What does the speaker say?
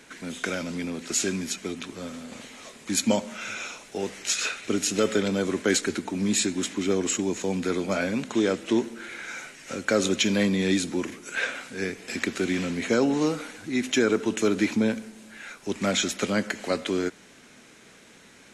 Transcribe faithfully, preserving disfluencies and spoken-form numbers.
в края на миналата седмица пред писмо от председателя на Европейската комисия госпожа Урсула фон дер Лайен, която казва, че нейният избор е Екатерина Михайлова, и вчера потвърдихме от наша страна, каквато е